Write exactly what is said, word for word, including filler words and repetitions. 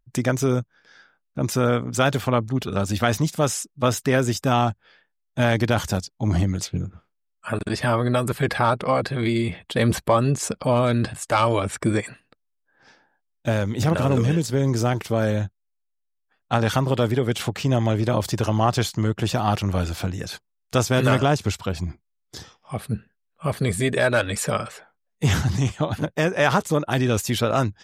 die ganze ganze Seite voller Blut. Also ich weiß nicht, was was der sich da äh, gedacht hat, um Himmels Willen. Also ich habe genauso viele Tatorte wie James Bond und Star Wars gesehen. Ähm, ich habe gerade um Himmels Willen gesagt, weil Alejandro Davidovich Fokina mal wieder auf die dramatischst mögliche Art und Weise verliert. Das werden Na. wir gleich besprechen. Hoffen. Hoffentlich sieht er da nicht so aus. Ja, nee, er, er hat so ein Adidas-T-Shirt an.